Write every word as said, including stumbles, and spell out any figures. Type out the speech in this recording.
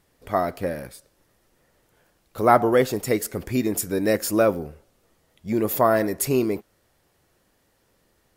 podcast. Collaboration takes competing to the next level, unifying the team and